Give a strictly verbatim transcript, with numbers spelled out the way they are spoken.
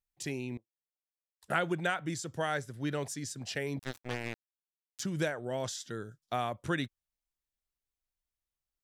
team. I would not be surprised if we don't see some changes made to that roster uh, pretty